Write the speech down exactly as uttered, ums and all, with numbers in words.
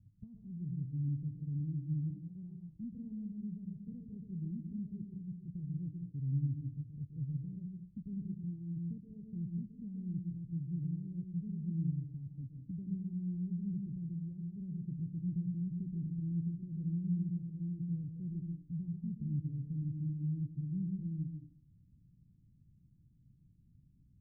pașnic de comunități române din diaspora într-o mobilizare fără precedent pentru a discuta direct cu românii ce fac peste hotare și pentru a începe construcția unei strategii reale de revenire acasă. Doamna Ramona Legin, deputat de diaspora, vicepreședinte al Comisiei pentru Comunitățile de Români în afara granițelor țării, va fi printre conaționalii noștri din străinătate.